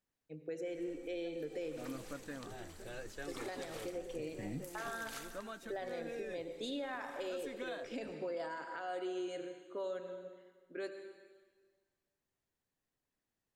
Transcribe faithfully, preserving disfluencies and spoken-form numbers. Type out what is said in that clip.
Pues el, el hotel. No, no fue tema. Pues planeo que se queden acá. Planeo el primer día. Eh, creo que voy a abrir con